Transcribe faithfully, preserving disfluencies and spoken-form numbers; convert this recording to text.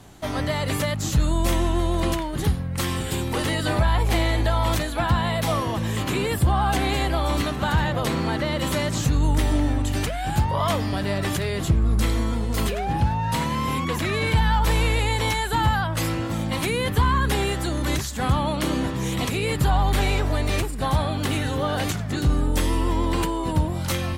My daddy said shoot with his right hand on his rifle. He swore it on the Bible. My daddy said shoot. Oh, my daddy said shoot. Cause he held me in his arms and he taught me to be strong. And he told me when he's gone, he's what you do.